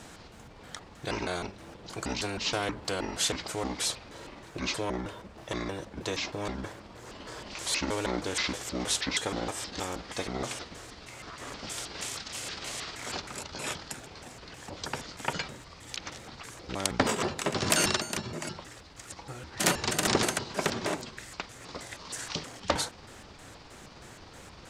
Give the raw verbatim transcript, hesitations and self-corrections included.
Then uh, goes inside the shiftworks form, and this one, slowing down the shiftworks is coming off, uh, taking off. One.